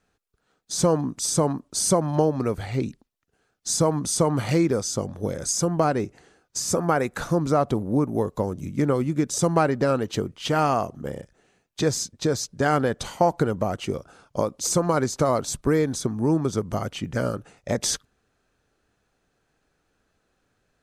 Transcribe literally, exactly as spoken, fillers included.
some some some moment of hate, some some hater somewhere, somebody somebody comes out to woodwork on you. You know, you get somebody down at your job, man, just just down there talking about you, or somebody starts spreading some rumors about you down at school.